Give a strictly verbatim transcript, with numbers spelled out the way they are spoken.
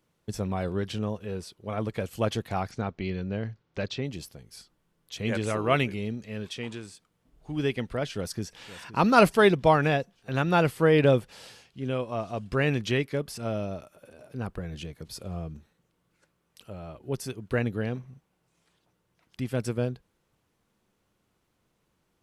It's on my original is when I look at Fletcher Cox not being in there, that changes things. Changes yeah, our running game, and it changes who they can pressure us. Because yes, I'm not afraid of Barnett, and I'm not afraid of, you know, uh, uh, Brandon Jacobs. Uh, not Brandon Jacobs. Um, uh, what's it? Brandon Graham, defensive end.